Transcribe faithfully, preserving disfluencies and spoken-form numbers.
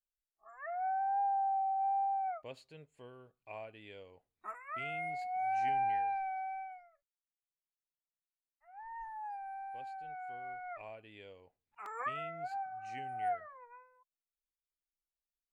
Bustin' Fur Audio. Beans Junior Bustin' Fur Audio. Beans Junior